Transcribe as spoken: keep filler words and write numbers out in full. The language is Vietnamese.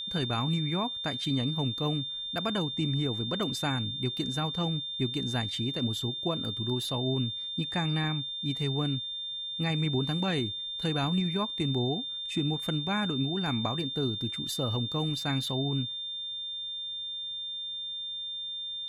Thời báo New York tại chi nhánh Hồng Kông đã bắt đầu tìm hiểu về bất động sản, điều kiện giao thông, điều kiện giải trí tại một số quận ở thủ đô Seoul như Kang Nam, Itaewon. Ngày mười bốn tháng bảy, Thời báo New York tuyên bố chuyển một phần ba đội ngũ làm báo điện tử từ trụ sở Hồng Kông sang Seoul.